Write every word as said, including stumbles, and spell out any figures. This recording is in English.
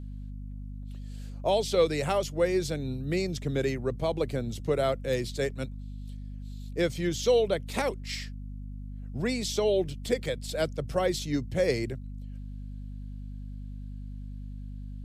Also, the House Ways and Means Committee Republicans put out a statement. If you sold a couch, resold tickets at the price you paid,